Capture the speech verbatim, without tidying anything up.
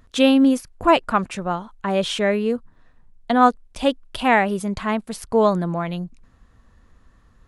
Jamie's quite comfortable, I assure you, and I'll take care he's in time for school in the morning."